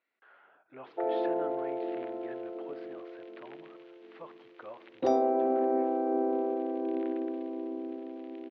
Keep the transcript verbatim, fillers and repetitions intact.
Lorsque Shannon Racing gagne le procès en septembre, Forty Corse n'existe plus.